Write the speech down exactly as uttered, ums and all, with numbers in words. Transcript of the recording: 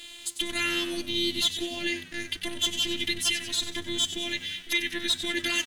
Sto ramo di, di scuole, eh, che però non sono solo di pensiero, ma sono proprio scuole, vere e proprie scuole pratiche.